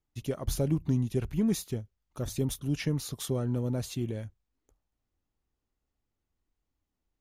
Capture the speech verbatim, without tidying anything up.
абсолютной нетерпимости ко всем случаям сексуального насилия.